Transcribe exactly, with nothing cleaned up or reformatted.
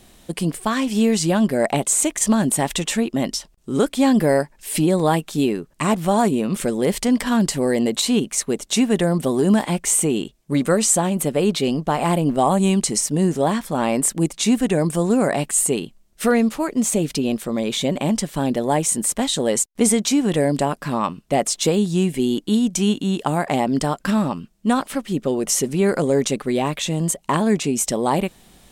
looking five years younger at six months after treatment. Look younger, feel like you. Add volume for lift and contour in the cheeks with Juvederm Voluma X C. Reverse signs of aging by adding volume to smooth laugh lines with Juvederm Volure X C. For important safety information and to find a licensed specialist, visit Juvederm dot com. That's J U V E D E R M dot com. Not for people with severe allergic reactions, allergies to light